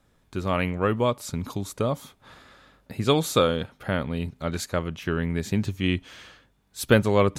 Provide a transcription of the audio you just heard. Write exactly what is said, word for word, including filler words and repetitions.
designing robots and cool stuff. He's also, apparently, I discovered during this interview, spends a lot of